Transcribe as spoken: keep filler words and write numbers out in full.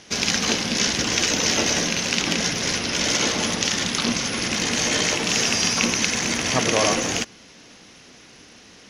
差不多了。